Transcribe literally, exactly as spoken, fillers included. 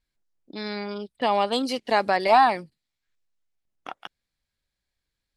Hum, então, além de trabalhar,